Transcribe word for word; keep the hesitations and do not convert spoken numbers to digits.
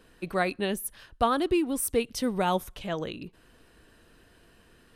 greatness, Barnaby will speak to Ralph Kelly.